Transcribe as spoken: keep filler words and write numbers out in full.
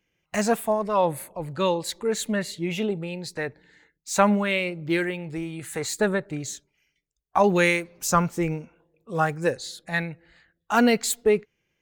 As a father of, of girls, Christmas usually means that somewhere during the festivities, I'll wear something like this. And unexpected